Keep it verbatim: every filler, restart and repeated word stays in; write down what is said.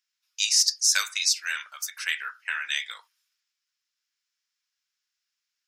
East-southeast rim of the crater Parenago.